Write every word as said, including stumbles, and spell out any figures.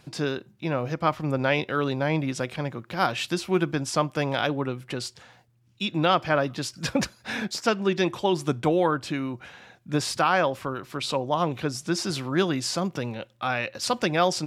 to, you know, hip hop from the ni- early nineties, I kind of go, gosh, this would have been something I would have just eaten up had I just suddenly didn't close the door to this style for, for so long, because this is really something I something else